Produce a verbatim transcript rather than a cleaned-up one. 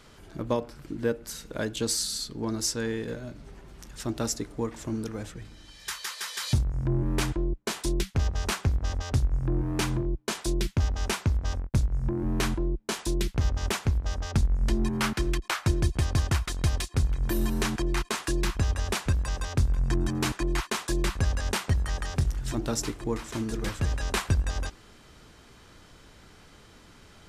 About that, I just want to say uh, fantastic work from the referee. Fantastic work from the referee.